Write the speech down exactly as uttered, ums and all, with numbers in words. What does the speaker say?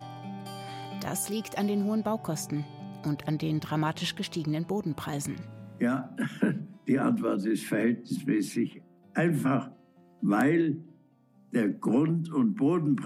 Das liegt an den hohen Baukosten und an den dramatisch gestiegenen Bodenpreisen. Ja, die Antwort ist verhältnismäßig einfach, weil der Grund- und Bodenpreis